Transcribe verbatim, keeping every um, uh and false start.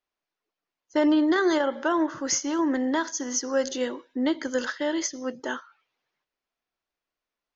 Taninna iṛebba ufus-iw mennaɣ-tt d zzwaǧ-iw, nekk d lxir i s-buddeɣ.